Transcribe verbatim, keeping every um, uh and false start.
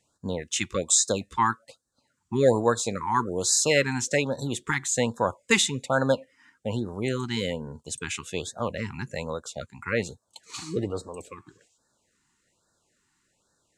near Chippewa State Park. Moore, who works in an arborist, said in a statement he was practicing for a fishing tournament when he reeled in the special fish. Oh, damn, that thing looks fucking crazy. Look at this motherfucker.